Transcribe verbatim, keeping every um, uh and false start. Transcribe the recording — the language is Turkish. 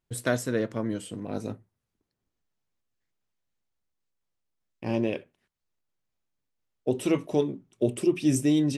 gösterse de yapamıyorsun bazen. Yani oturup kon- oturup izleyince